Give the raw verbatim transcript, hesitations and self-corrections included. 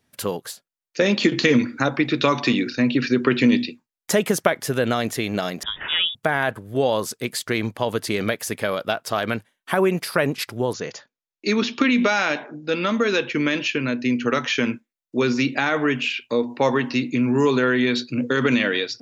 talks. Thank you, Tim. Happy to talk to you. Thank you for the opportunity. Take us back to the nineteen nineties. How bad was extreme poverty in Mexico at that time, and how entrenched was it? It was pretty bad. The number that you mentioned at the introduction was the average of poverty in rural areas and urban areas.